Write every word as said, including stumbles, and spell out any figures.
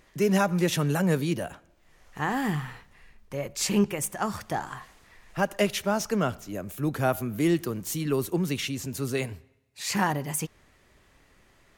Den haben wir schon lange wieder. Ah, der Chink ist auch da. Hat echt Spaß gemacht, Sie am Flughafen wild und ziellos um sich schießen zu sehen. Schade, dass Sie...